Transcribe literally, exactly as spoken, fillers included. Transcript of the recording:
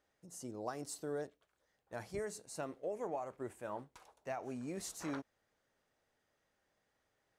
You can see lights through it. Now here's some older waterproof film that we used to